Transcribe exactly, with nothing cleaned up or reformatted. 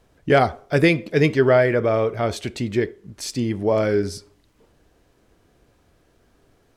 Yeah, I think I think you're right about how strategic Steve was.